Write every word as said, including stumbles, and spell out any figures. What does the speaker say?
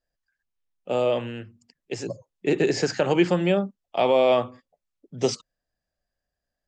Ähm, ist i ist jetzt kein Hobby von mir, aber das